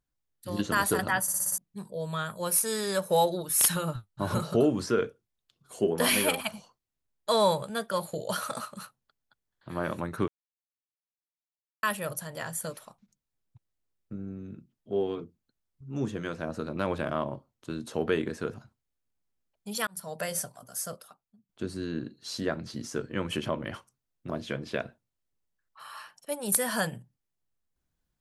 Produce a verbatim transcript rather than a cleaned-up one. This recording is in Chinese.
你是什么就大三、大社团？四，嗯我吗？我是火舞社，哦，火舞社，火对，吗？那个火哦，那个火，还蛮有蛮酷的。大学有参加社团，嗯，我目前没有参加社团，但我想要就是筹备一个社团，你想筹备什么的社团？就是西洋棋社，因为我们学校没有，蛮喜欢下的。所以你是很